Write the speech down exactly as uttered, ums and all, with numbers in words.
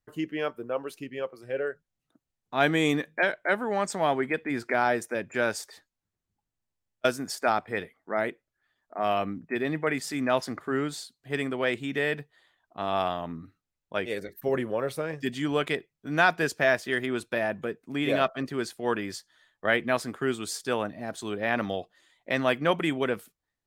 keeping up, the numbers keeping up as a hitter? I mean, every once in a while we get these guys that just doesn't stop hitting, right? Um, did anybody see Nelson Cruz hitting the way he did? Um, like, yeah, is it forty-one or something? Did you look at, not this past year, he was bad, but leading yeah. up into his forties, right? Nelson Cruz was still an absolute animal. And like, nobody would have